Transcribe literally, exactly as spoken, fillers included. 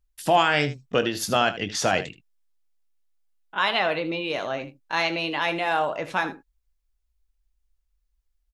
fine, but it's not exciting. I know it immediately. I mean, I know if I'm,